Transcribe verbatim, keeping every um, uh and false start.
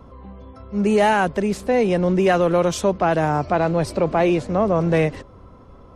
Un día triste y en un día doloroso para, para nuestro país, ¿no? Donde